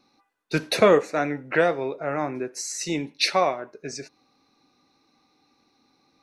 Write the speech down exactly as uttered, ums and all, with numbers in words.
The turf and gravel around it seemed charred as if